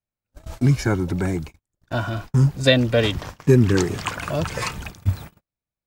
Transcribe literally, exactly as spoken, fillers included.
Leaks out of the bag. Uh-huh. Hmm? Then buried. Then buried. Okay.